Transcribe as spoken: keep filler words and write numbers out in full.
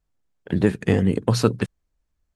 الدف... يعني وسط